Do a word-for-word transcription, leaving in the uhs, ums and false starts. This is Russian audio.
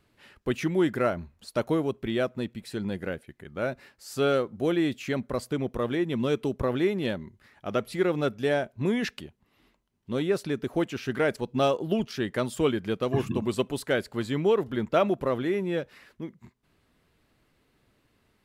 Почему игра с такой вот приятной пиксельной графикой, да, с более чем простым управлением, но это управление адаптировано для мышки. Но если ты хочешь играть вот на лучшей консоли для того, чтобы запускать Quasimorph, блин, там управление... Ну,